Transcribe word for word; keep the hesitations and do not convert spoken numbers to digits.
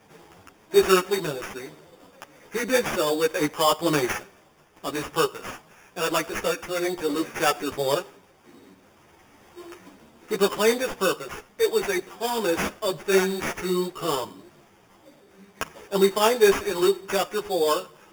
his earthly ministry, he did so with a proclamation of his purpose. And I'd like to start turning to Luke chapter four. He proclaimed his purpose. It was a promise of things to come. And we find this in Luke chapter four,